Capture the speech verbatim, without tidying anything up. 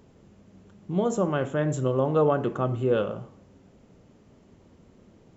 most of my friends no longer want to come here